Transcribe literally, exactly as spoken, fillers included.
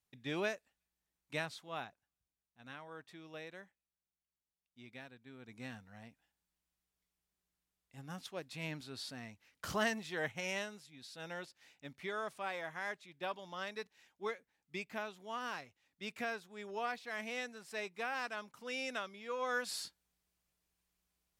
You do it, guess what? An hour or two later, you got to do it again, right? And that's what James is saying. Cleanse your hands, you sinners, and purify your hearts, you double-minded. We're, because why? Because we wash our hands and say, God, I'm clean, I'm yours.